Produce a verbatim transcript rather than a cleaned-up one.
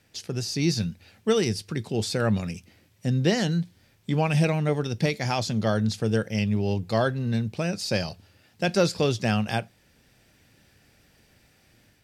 for the season. Really, it's a pretty cool ceremony. And then you want to head on over to the Peka House and Gardens for their annual garden and plant sale. That does close down at